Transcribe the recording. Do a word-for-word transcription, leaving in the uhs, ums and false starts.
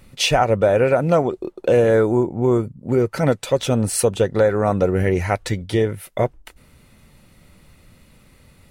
chat about it. I know uh, we'll, we'll kind of touch on the subject later on that he had to give up